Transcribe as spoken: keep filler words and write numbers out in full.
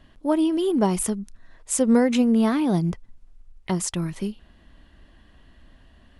What do you mean by sub submerging the island? Asked Dorothy.